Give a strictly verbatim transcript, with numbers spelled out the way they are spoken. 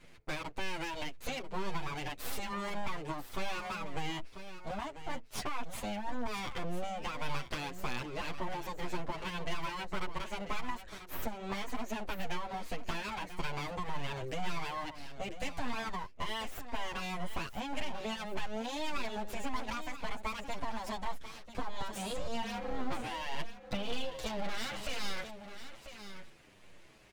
perdere il tempo della direzione di Ferrari. La Paciozzi, una amiga de la casa, ya con nosotros se encuentra el día de hoy para presentarnos su más reciente video musical, estrenándolo en el día de hoy, y titulado Esperanza. Ingrid, bienvenida y muchísimas gracias por estar aquí con nosotros como siempre. Thank you, gracias.